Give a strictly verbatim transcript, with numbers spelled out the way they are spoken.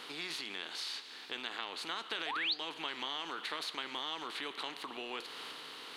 easiness in the house. Not that I didn't love my mom or trust my mom or feel comfortable with